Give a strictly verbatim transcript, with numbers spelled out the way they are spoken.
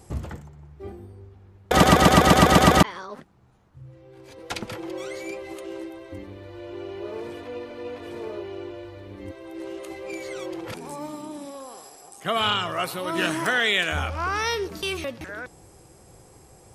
Ow. Come on, Russell, would you hurry it up? I'm here.